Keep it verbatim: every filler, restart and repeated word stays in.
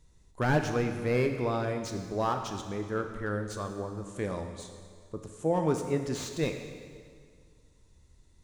Gradually, vague lines and blotches made their appearance on one of the films, but the form was indistinct.